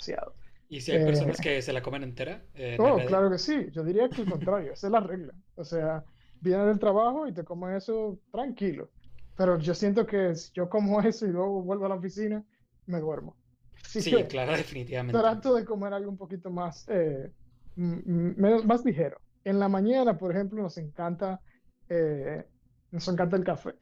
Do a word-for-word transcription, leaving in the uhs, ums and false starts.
demasiado. ¿Y si hay personas eh, que se la comen entera? Eh, oh, claro que sí. Yo diría que al contrario, esa es la regla. O sea, vienes del trabajo y te comes eso tranquilo. Pero yo siento que si yo como eso y luego vuelvo a la oficina, me duermo. Así sí, claro, definitivamente. Trato de comer algo un poquito más, eh, menos, más ligero. En la mañana, por ejemplo, nos encanta, eh, nos encanta el café.